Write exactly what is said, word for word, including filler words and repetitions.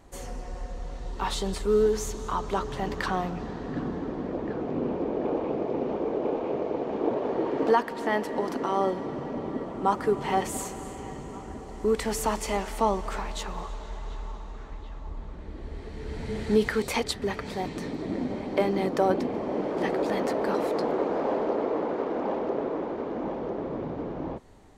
Ashen's rules are blood plant crime. Black plant ort al, maku pes, uto sater fall crycho. Niku tech black plant, ene dod black plant goft.